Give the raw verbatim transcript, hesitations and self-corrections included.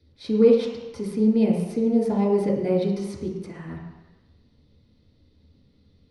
She wished to see me as soon as I was at leisure to speak to her.